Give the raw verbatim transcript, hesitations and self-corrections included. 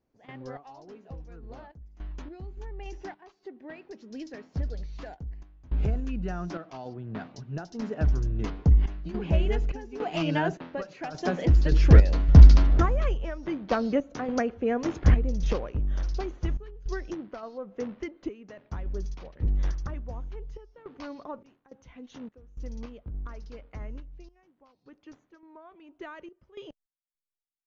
and we're always overlooked. Rules were made for us to break, which leaves our siblings shook. Hand-me-downs are all we know. Nothing's ever new. You hate us because you ain't us, but trust us, it's the truth. Hi, I am the youngest. I'm my family's pride and joy. My siblings were irrelevant the day that I was born. I walk into the room, all the attention goes to me. I get anything I want with just a mommy, daddy, please.